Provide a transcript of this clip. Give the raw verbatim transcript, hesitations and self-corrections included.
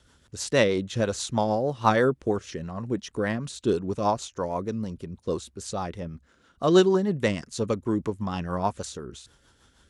The stage had a small, higher portion on which Graham stood with Ostrog and Lincoln close beside him, a little in advance of a group of minor officers.